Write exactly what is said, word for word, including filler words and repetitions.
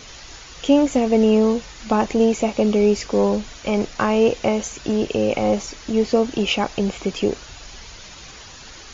Kings Avenue, Bartley Secondary School, and I S E A S Yusof Ishak Institute.